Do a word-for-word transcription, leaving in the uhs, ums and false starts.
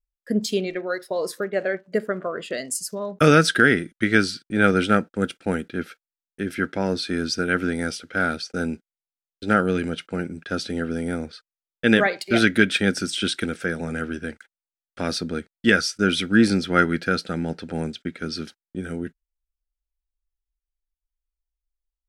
continue the workflows for the other different versions as well. Oh, that's great, because, you know, there's not much point. If if your policy is that everything has to pass, then there's not really much point in testing everything else. And it, right, there's yeah. a good chance it's just going to fail on everything, possibly. Yes, there's reasons why we test on multiple ones, because of, you know, we